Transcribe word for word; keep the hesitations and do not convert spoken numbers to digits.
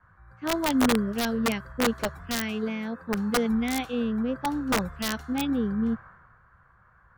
ถ้าวันหนึ่งเราอยากคุยกับใครแล้วผมเดินหน้าเองไม่ต้องห่วงครับแม่หนิงมี